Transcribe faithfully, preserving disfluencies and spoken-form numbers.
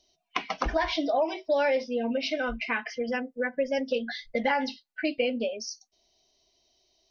The collection's only flaw is the omission of tracks representing the band's pre-fame days.